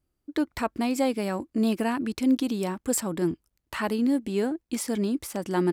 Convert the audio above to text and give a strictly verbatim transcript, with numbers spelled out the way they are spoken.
दोग्थाबनाय जायगायाव नेग्रा बिथोनगिरिया फोसावदों, थारैनो बियो इसोरनि फिसाज्लामोन।